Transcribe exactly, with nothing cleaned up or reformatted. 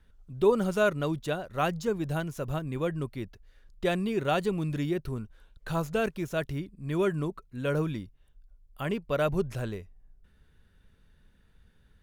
दोन हजार नऊच्या राज्य विधानसभा निवडणुकीत त्यांनी राजमुंद्री येथून खासदारकीसाठी निवडणूक लढवली आणि पराभूत झाले.